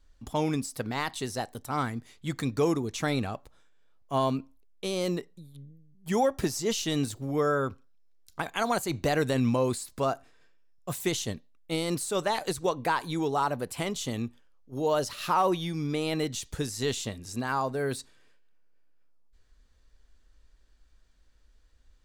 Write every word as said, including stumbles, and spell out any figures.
opponents to matches at the time. You can go to a train up. Um, and your positions were, I, I don't want to say better than most, but efficient. And so that is what got you a lot of attention, was how you manage positions. Now there's